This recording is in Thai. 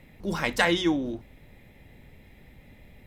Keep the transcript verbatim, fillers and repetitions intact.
กูหายใจอยู่